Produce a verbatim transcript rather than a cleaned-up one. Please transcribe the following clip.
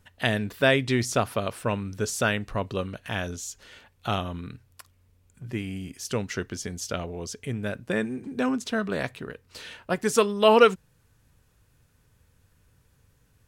And they do suffer from the same problem as um, the stormtroopers in Star Wars, in that then no one's terribly accurate. Like, there's a lot of